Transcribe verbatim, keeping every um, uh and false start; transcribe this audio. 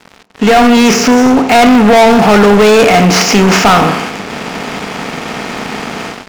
Leong Yi-su, Anne Wong Holloway, and Xiu Fang.